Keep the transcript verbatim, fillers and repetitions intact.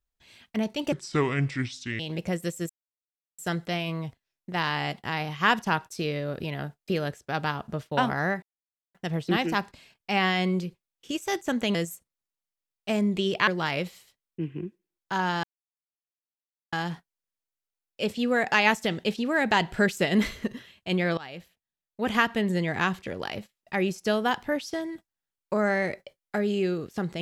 And I think it's so interesting because this is something that I have talked to, you know, Felix about before, oh. the person mm-hmm. I've talked, and he said something is in the afterlife, mm-hmm. uh, uh, if you were, I asked him, if you were a bad person in your life, what happens in your afterlife? Are you still that person, or are you something